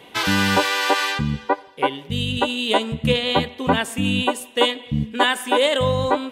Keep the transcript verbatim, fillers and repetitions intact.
El día en que tú naciste, nacieron